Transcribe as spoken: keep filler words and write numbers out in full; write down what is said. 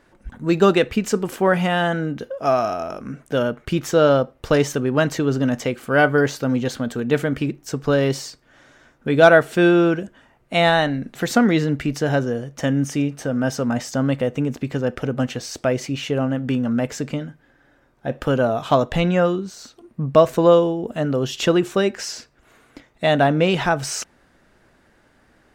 We go get pizza beforehand. Um, the pizza place that we went to was going to take forever, so then we just went to a different pizza place. We got our food, and for some reason, pizza has a tendency to mess up my stomach. I think it's because I put a bunch of spicy shit on it, being a Mexican. I put uh, jalapenos, buffalo, and those chili flakes, and I may have